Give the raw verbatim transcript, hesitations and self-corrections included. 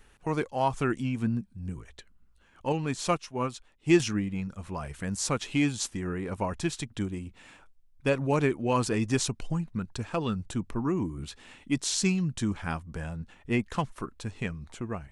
for the author even knew it. Only such was his reading of life and such his theory of artistic duty that what it was a disappointment to Helen to peruse, it seemed to have been a comfort to him to write.